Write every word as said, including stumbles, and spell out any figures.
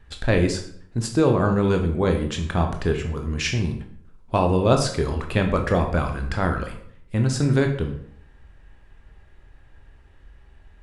pace and still earn a living wage in competition with a machine, while the less skilled can but drop out entirely. Innocent victim.